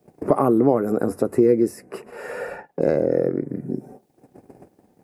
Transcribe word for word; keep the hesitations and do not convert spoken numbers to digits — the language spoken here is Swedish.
på allvar en, en strategisk eh,